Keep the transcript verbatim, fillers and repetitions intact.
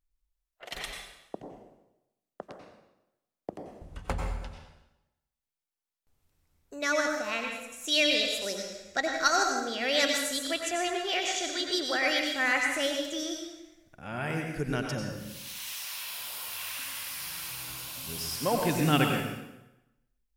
No offense, seriously, but if all of Miriam's secrets are in here, should we be worried for our safety? I could not tell. The smoke is not a good.